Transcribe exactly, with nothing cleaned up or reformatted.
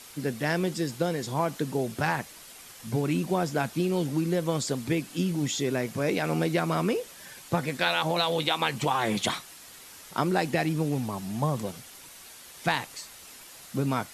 the damage is done. It's hard to go back. Boricuas, Latinos, we live on some big ego shit. Like, pues ella no me llama a mí. ¿Pa qué carajo la voy a llamar yo a ella? I'm like that even with my mother. Facts. With my